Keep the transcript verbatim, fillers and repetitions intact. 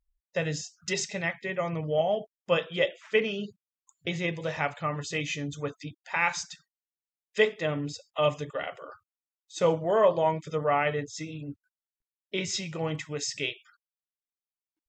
that is disconnected on the wall, but yet Finney is able to have conversations with the past victims of the grabber. So we're along for the ride and seeing, is he going to escape?